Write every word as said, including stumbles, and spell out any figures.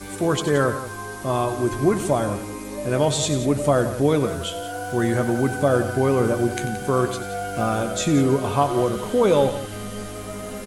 forced air uh, with wood fire, and I've also seen wood-fired boilers, where you have a wood-fired boiler that would convert uh, to a hot water coil